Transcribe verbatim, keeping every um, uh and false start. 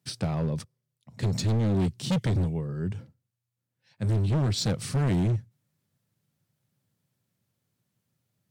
style of continually keeping the word, and then you were set free,